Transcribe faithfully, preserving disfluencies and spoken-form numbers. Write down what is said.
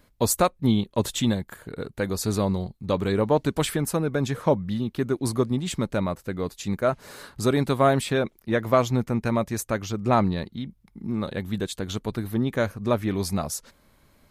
Ostatni odcinek tego sezonu Dobrej Roboty poświęcony będzie hobby. Kiedy uzgodniliśmy temat tego odcinka, zorientowałem się, jak ważny ten temat jest także dla mnie i, no, jak widać także po tych wynikach, dla wielu z nas.